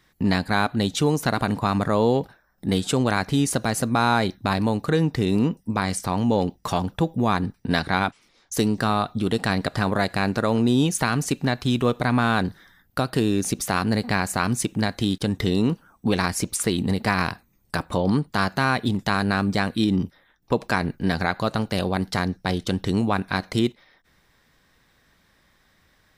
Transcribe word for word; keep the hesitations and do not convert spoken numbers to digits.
นะครับในช่วงสารพันความรู้ในช่วงเวลาที่สบายๆบ่ายโมงครึ่งถึงบ่ายสองโมงของทุกวันนะครับซึ่งก็อยู่ด้วยกันกับทางรายการตรงนี้สามสิบนาทีโดยประมาณก็คือ สิบสามนาฬิกาสามสิบนาทีจนถึงเวลา สิบสี่นาฬิกากับผมตาต้าอินตานามยางอินพบกันนะครับก็ตั้งแต่วันจันทร์ไปจนถึงวันอาทิตย์